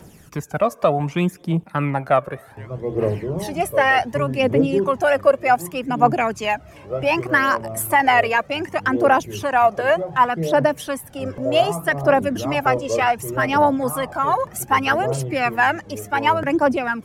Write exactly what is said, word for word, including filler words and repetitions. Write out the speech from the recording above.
Starosta łomżyński Anna Gabrych. trzydzieste drugie Dni Kultury Kurpiowskiej w Nowogrodzie. Piękna sceneria, piękny anturaż przyrody, ale przede wszystkim miejsce, które wybrzmiewa dzisiaj wspaniałą muzyką, wspaniałym śpiewem i wspaniałym rękodziełem.